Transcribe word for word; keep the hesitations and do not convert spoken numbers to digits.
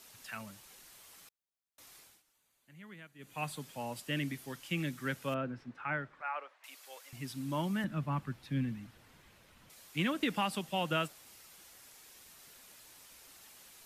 talent. And here we have the Apostle Paul standing before King Agrippa and this entire crowd of people in his moment of opportunity. You know what the Apostle Paul does?